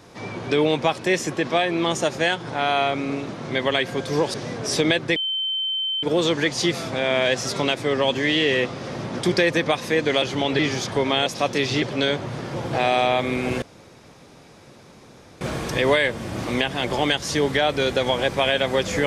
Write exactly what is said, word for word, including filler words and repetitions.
De où on partait, c'était pas une mince affaire, euh, mais voilà, il faut toujours se mettre des gros objectifs, euh, et c'est ce qu'on a fait aujourd'hui. Et tout a été parfait, de l'âgement des jusqu'au ma stratégie, pneus. Euh, et ouais, un grand merci aux gars d'avoir réparé la voiture.